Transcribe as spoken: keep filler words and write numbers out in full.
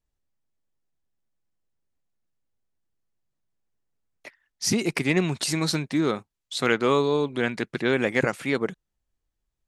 Sí, es que tiene muchísimo sentido, sobre todo durante el periodo de la Guerra Fría,